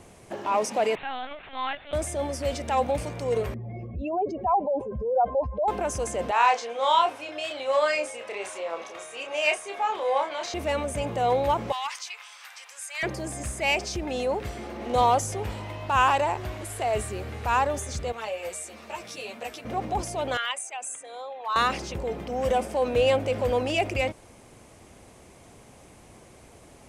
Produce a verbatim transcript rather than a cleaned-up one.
Aos quarenta anos, nós lançamos o edital Bom Futuro. E o edital Bom Futuro aportou para a sociedade nove milhões e trezentos. E nesse valor nós tivemos então um aporte de duzentos e sete mil nosso para o SESI, para o Sistema S. Para quê? Para que proporcionasse ação, arte, cultura, fomento, economia criativa.